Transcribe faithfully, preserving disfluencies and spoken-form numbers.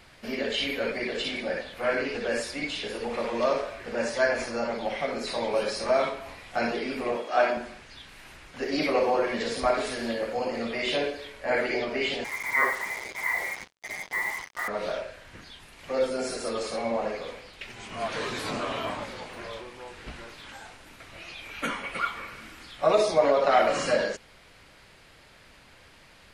He achieved a great achievement. Verily, the best speech is the book of Allah, the best guidance is that of Muhammad sallallahu alaihi wasallam, and the evil of, and the evil of all religious matters is in their own innovation. Every innovation is brothers and sisters, assalamu alaikum. Allah subhanahu wa ta'ala says,